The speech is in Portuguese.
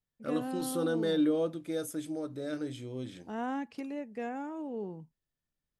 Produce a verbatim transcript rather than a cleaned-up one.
Ela funciona Legal. melhor do que essas modernas de hoje. Ah, que legal.